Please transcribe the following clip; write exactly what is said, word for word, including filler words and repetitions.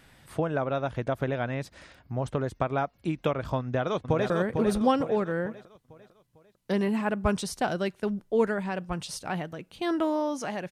Fuenlabrada, Getafe, Leganés, Móstoles, Parla y Torrejón de Ardoz. Por eso, it was one order, and it had a bunch of stuff. Like the order had a bunch of stuff. I had like candles, I had a